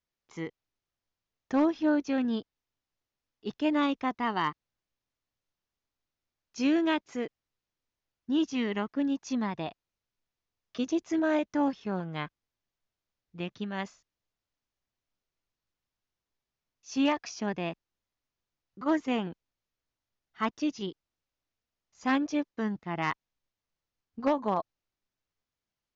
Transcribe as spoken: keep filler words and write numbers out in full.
つ、投票所に行けない方は、じゅうがつにじゅうろくにちまで期日前投票ができます。市役所でごぜんはちじさんじゅっぷんから午後